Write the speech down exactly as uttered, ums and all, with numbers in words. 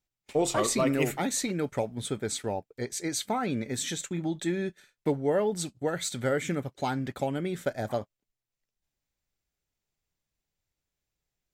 Also, I see like, no, if... I see no problems with this, Rob. It's it's fine. It's just we will do the world's worst version of a planned economy forever.